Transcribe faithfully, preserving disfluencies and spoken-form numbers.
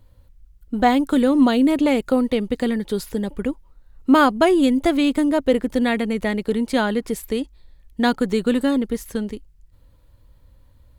బ్యాంకులో మైనర్ల ఎకౌంటు ఎంపికలను చూస్తున్నప్పుడు, మా అబ్బాయి ఎంత వేగంగా పెరుగుతున్నాడనే దాని గురించి ఆలోచిస్తే నాకు దిగులుగా అనిపిస్తుంది.